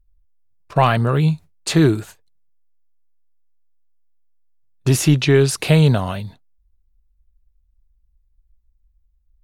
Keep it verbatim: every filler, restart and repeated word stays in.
primary tooth, deciduous canine,